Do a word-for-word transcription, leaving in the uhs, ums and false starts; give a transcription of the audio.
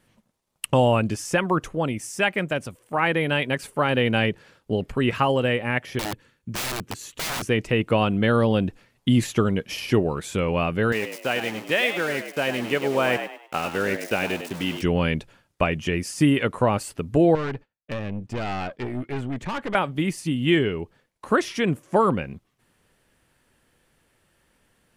on December twenty-second. That's a Friday night. Next Friday night, a little pre-holiday action with the Stars. They take on Maryland Eastern Shore. So uh, very exciting day, very exciting giveaway. Uh, very excited to be joined by J C across the board. And uh, as we talk about V C U, Christian Furman